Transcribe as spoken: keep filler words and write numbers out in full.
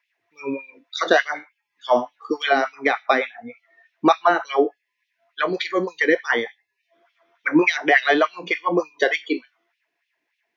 มึงมึงเข้าใจเปล่าเขาคือเวลามึงอยากไปไหนมากๆแล้วแล้วมึงคิดว่ามึงจะได้ไปอะเหมือนมึงอยากแดกอะไรแล้วมึงคิดว่ามึงจะได้กิน